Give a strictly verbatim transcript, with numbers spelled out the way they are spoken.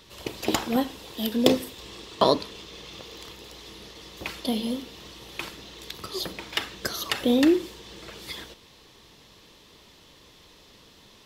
What? I can move. Hold. There you go. Spin.